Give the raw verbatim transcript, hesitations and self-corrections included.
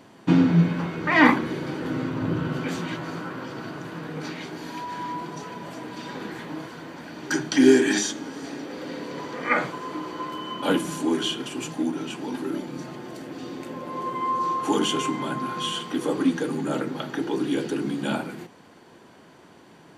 ¿Qué quieres? Hay fuerzas oscuras, Wolverine. Fuerzas humanas que fabrican un arma que podría terminar